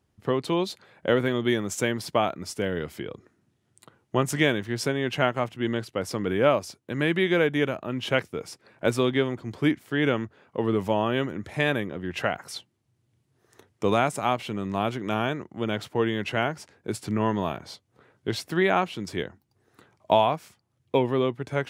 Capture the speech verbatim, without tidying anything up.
Pro Tools, everything will be in the same spot in the stereo field. Once again, if you're sending your track off to be mixed by somebody else, it may be a good idea to uncheck this, as it will give them complete freedom over the volume and panning of your tracks. The last option in Logic nine when exporting your tracks is to normalize. There's three options here: off, overload protection,